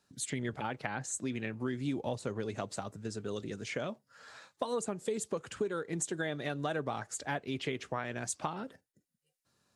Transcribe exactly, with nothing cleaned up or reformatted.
stream your podcasts, leaving a review also really helps out the visibility of the show. Follow us on Facebook, Twitter, Instagram, and Letterboxd at H H Y N S Pod.